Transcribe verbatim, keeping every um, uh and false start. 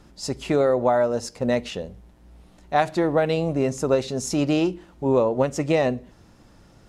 secure wireless connection. After running the installation C D, we will once again